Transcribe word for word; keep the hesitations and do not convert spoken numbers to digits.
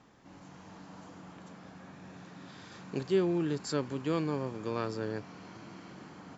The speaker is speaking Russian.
где улица буденного в глазове